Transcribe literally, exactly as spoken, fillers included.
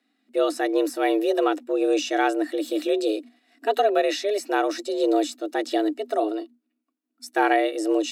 Пес одним своим видом отпугивающий разных лихих людей, которые бы решились нарушить одиночество Татьяны Петровны. Старая измученная